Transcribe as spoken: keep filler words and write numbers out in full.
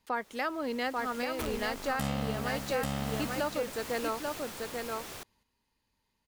फाटल्या म्हयन्यांत हांवें रिणाच्या ई एम आयचेर कितलो खर्च केलो खर्च केलो